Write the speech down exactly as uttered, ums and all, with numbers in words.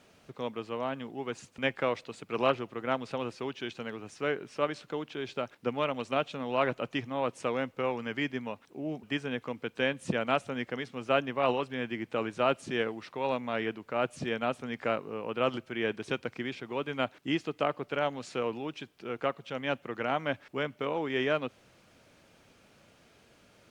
visokom obrazovanju uvesti ne kao što se predlaže u programu samo za sveučilišta, nego za sve, sva visoka učilišta, da moramo značajno ulagati, a tih novaca u em pe o-u ne vidimo, u dizanje kompetencija nastavnika. Mi smo zadnji val ozbiljne digitalizacije u školama i edukacije nastavnika odradili prije desetak i više godina. I isto tako trebamo se odlučiti kako ćemo mijenjati programe. U em pe o-u je jedan od